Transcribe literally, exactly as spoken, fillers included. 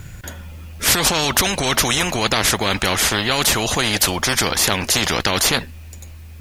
事后，中国驻英国大使馆表示要求会议组织者向记者道歉。